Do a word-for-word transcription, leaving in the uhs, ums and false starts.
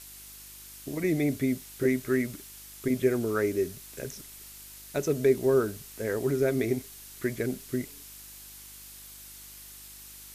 What do you mean pre pre pre pre-generated? That's that's a big word there. What does that mean? Pre-gen pre